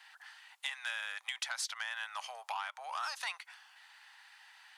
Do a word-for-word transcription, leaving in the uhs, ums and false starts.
in the New Testament and the whole Bible. I think